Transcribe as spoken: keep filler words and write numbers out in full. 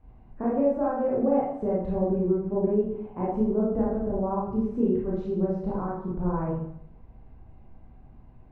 "I guess I'll get wet," said Toby ruefully, as he looked up at the lofty seat which he was to occupy.